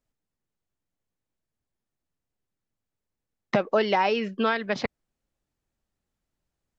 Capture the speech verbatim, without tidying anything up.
طب قولي، عايز نوع البشاميل